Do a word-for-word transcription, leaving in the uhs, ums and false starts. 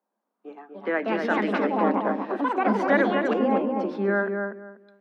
Yeah. Did I do something different? Instead of waiting to hear